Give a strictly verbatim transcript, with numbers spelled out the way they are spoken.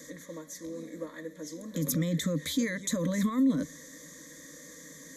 It's made to appear totally harmless.